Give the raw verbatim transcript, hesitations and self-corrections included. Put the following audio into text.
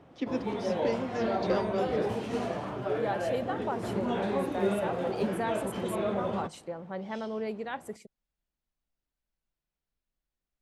Kibrit deneyeceğim ben. Ya şeyden başlayalım istersen. Hani egzersiz kısmından başlayalım. Hani hemen oraya girersek şimdi